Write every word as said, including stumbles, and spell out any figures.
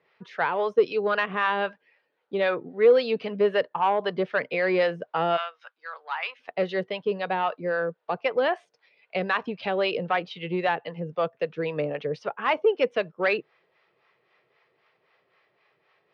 travels that you wanna have. You know, really you can visit all the different areas of your life as you're thinking about your bucket list, and Matthew Kelly invites you to do that in his book, The Dream Manager. So I think it's a great